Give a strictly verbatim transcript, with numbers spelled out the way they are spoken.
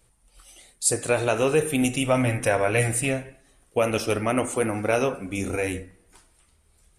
Se trasladó definitivamente a Valencia cuando su hermano fue nombrado virrey.